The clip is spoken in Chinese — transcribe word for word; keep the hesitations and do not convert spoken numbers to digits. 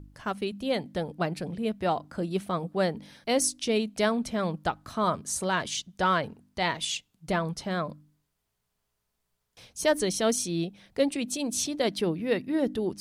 咖啡店等完整列表，可以访问 s j downtown dot com slash dine dash downtown。下则消息，根据近期的九月月度